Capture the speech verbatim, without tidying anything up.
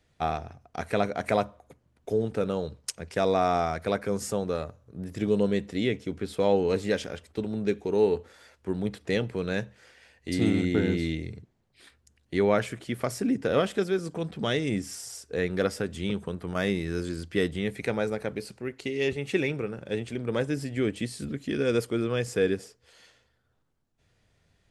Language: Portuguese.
a, aquela, aquela conta, não, aquela, aquela canção da, de trigonometria que o pessoal, a gente acha, acho que todo mundo decorou por muito tempo, né? Sim, conheço. E eu acho que facilita. Eu acho que às vezes quanto mais é, engraçadinho, quanto mais, às vezes, piadinha, fica mais na cabeça porque a gente lembra, né? A gente lembra mais das idiotices do que da- das coisas mais sérias.